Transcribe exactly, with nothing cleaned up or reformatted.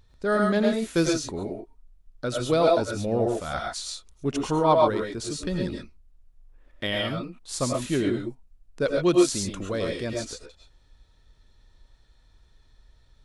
There are many physical as well as moral facts which corroborate this opinion, and some few that would seem to weigh against it.